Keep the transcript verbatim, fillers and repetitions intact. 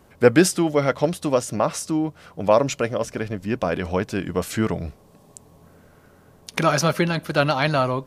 Wer bist du, woher kommst du, was machst du und warum sprechen ausgerechnet wir beide heute über Führung? Genau, erstmal vielen Dank für deine Einladung.